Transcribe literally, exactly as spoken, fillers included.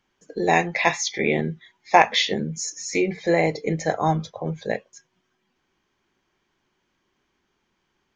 Lancastrian factions soon fled into armed conflict.